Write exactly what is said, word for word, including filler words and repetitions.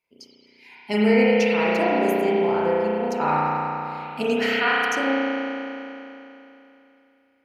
And we're going to try to listen while other people talk. And you have to